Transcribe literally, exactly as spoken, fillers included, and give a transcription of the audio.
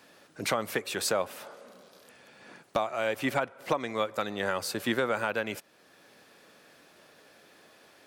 and try and fix yourself. But uh, if you've had plumbing work done in your house, if you've ever had any